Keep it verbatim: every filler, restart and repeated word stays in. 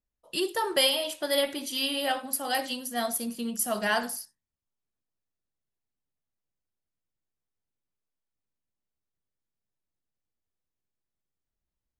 E também a gente poderia pedir alguns salgadinhos, né? Um centrinho de salgados.